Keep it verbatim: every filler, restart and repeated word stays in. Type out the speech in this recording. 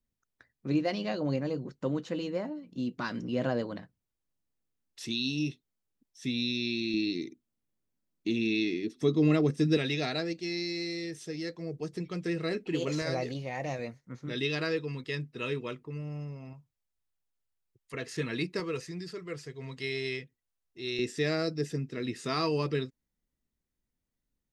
británica como que no les gustó mucho la idea y ¡pam! Guerra de una. Sí, sí. Y fue como una cuestión de la Liga Árabe que se había como puesto en contra de Israel, pero igual Esa, la, la Liga Árabe. la Ujú. Liga Árabe como que ha entrado igual como fraccionalista, pero sin disolverse, como que eh, se ha descentralizado o ha perdido